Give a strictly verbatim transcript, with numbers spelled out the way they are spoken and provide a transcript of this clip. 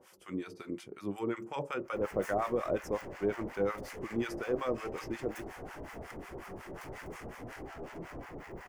des Turniers sind. Sowohl im Vorfeld bei der Vergabe als auch während des Turniers selber wird das sicherlich